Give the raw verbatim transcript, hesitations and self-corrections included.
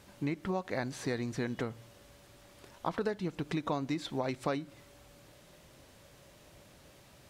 Network and Sharing Center. After that, you have to click on this Wi-Fi